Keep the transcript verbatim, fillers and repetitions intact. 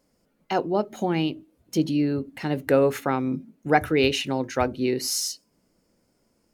At what point did you kind of go from recreational drug use